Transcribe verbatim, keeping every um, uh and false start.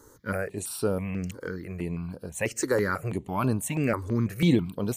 äh, ist ähm, in den sechziger Jahren geboren in Singen am Hohentwiel und ist